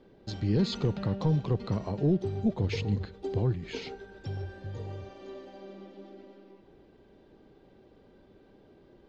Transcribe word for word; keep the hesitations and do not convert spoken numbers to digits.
sbs.com.au ukośnik Polish.